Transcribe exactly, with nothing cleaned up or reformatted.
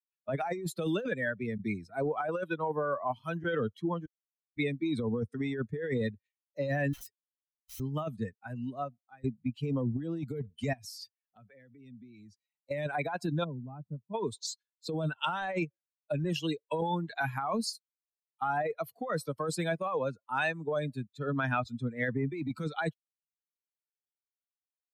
Like I used to live in Airbnbs. I, I lived in over one hundred or two hundred Airbnbs over a three-year period, and I loved it. I loved. I became a really good guest of Airbnbs, and I got to know lots of hosts. So when I initially owned a house, I, of course, the first thing I thought was, I'm going to turn my house into an Airbnb because I